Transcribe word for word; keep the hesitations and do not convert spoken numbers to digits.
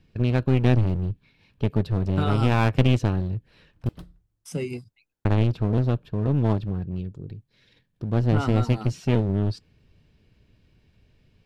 करने का कोई डर है नहीं कि कुछ हो जाएगा। हाँ ये आखिरी साल है तो सही है। पढ़ाई छोड़ो, सब छोड़ो, मौज मारनी है पूरी। तो बस हाँ ऐसे हाँ ऐसे हाँ किस्से हुए उस